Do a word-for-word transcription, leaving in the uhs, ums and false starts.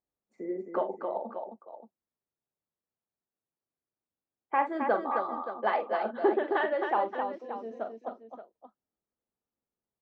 只狗狗狗狗，它是怎么来的？它的小故事是什么？